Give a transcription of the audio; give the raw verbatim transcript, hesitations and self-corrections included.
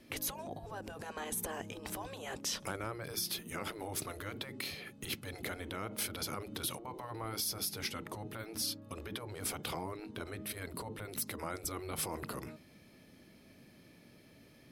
zum Oberbürgermeister informiert. Mein Name ist Joachim Hofmann-Görtig. Ich bin Kandidat für das Amt des Oberbürgermeisters der Stadt Koblenz und bitte um Ihr Vertrauen, damit wir in Koblenz gemeinsam nach vorn kommen.